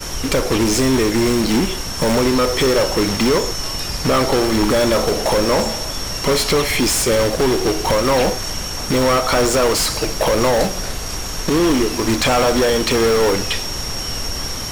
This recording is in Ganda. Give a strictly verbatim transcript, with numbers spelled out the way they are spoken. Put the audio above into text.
ku bizimbe bingi omuli Mapeera ku ddyo, Bank of Uganda ku kkono, Post Office enkulu ku kkono ne Workers House ku kkono, wuuyo ku bitaala bya Entebbe Road.